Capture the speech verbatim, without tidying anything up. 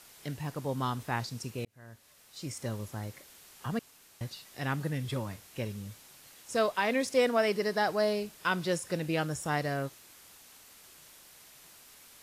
impeccable mom fashions he gave her, she still was like, I'm a bitch and I'm going to enjoy getting you. So I understand why they did it that way. I'm just going to be on the side of